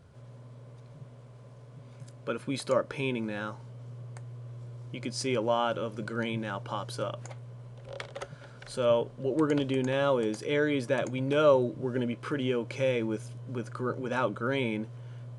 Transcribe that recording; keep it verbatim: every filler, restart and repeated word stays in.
But if we start painting now, you can see a lot of the grain now pops up. So what we're going to do now is areas that we know we're going to be pretty okay with, with gr without grain,